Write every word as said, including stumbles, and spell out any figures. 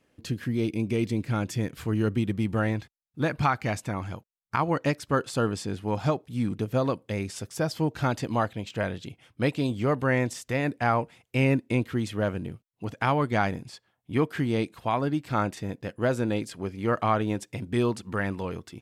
to create engaging content for your B two B brand? Let Podcast Town help. Our expert services will help you develop a successful content marketing strategy, making your brand stand out and increase revenue. With our guidance, you'll create quality content that resonates with your audience and builds brand loyalty.